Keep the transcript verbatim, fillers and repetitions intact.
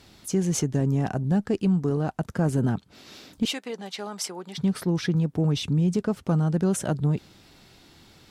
те заседания, однако им было отказано. Еще перед началом сегодняшних слушаний помощь медиков понадобилась одной